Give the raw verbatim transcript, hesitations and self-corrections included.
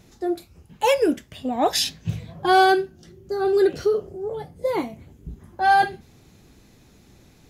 stuffed Emerald plush um, that I'm going to put right there. Um,